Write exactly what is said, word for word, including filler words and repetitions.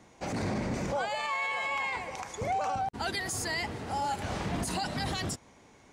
I'm gonna set uh, Tottenham